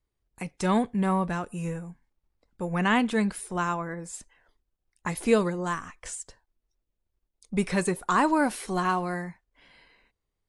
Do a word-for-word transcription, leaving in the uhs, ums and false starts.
I don't know about you, but when I drink flowers, I feel relaxed. Because if I were a flower,